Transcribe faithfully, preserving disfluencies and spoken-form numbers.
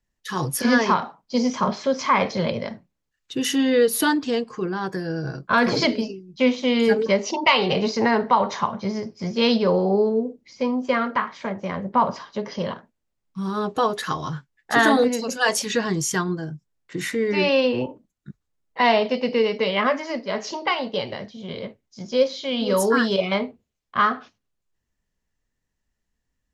炒就是菜炒就是炒蔬菜之类的就是酸甜苦辣的啊，就口味是比就是比较清淡一点，就是那种爆炒，就是直接油、生姜、大蒜这样子爆炒就可以了。啊，爆炒啊，这啊，对对对种炒出来其实很香的，只是对，哎，对对对对对，然后就是比较清淡一点的，就是直接是油盐啊。